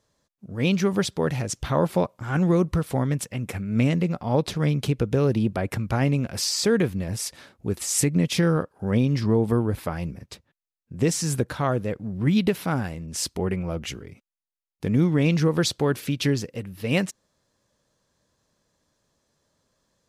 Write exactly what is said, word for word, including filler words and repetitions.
Range Rover Sport has powerful on-road performance and commanding all-terrain capability by combining assertiveness with signature Range Rover refinement. This is the car that redefines sporting luxury. The new Range Rover Sport features advanced